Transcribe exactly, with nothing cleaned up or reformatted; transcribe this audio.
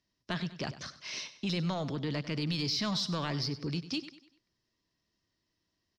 Paris quatre. Il est membre de l'Académie des sciences morales et politiques.